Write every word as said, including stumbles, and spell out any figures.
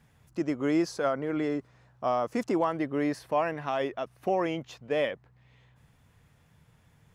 fifty degrees, uh, nearly uh, fifty-one degrees Fahrenheit at four inch depth.